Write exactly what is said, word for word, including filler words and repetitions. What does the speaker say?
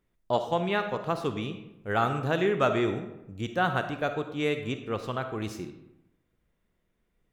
অসমীয়া কথাছবি ৰাংঢালীৰ বাবেও গীতা হাতীকাকতিয়ে গীত ৰচনা কৰিছিল।